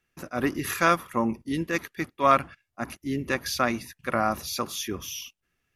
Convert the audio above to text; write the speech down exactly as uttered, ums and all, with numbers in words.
ar eu uchaf rhwng un deg pedwar ac un deg saith gradd selsiws.